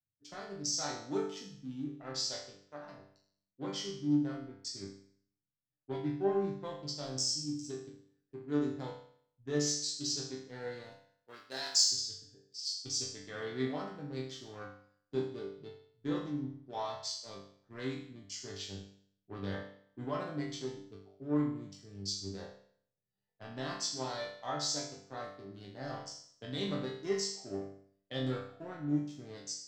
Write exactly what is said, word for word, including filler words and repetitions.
trying to decide what should be our second prize. What should be number two? Well, before we focused on seeds that could, could really help this specific area or that specific specific area, we wanted to make sure that the, the building blocks of great nutrition were there. We wanted to make sure that the core nutrients were there. And that's why our second product that we announced, the name of it is Core. And their core nutrients